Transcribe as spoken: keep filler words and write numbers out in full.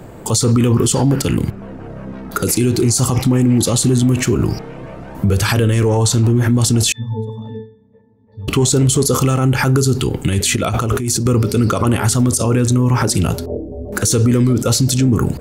قصب بلا برأسه عمتلهم كثيرة إنسا خبت ماين موسى لازم تشولو بتحدى نيرو عوسن بمحماس نتشنه توصل مسوس أخلار عند حجزته نايتش الأكل كيس بربط إنك عاني عسامة أولاد نور حزينات كسب بلا مبتأسن تجمرو